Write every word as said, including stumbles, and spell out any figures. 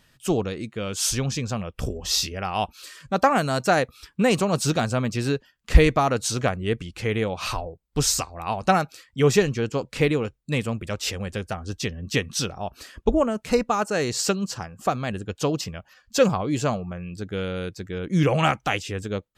做了一个实用性上的妥协啦哦。那当然呢，在内装的质感上面，其实 K 八 的质感也比 K 六 好不少啦哦。当然，有些人觉得说 K 六 的内装比较前卫，这个当然是见仁见智啦哦。不过呢 ，K 八 在生产贩卖的这个周期呢，正好遇上我们这个这个裕隆啦带起了这个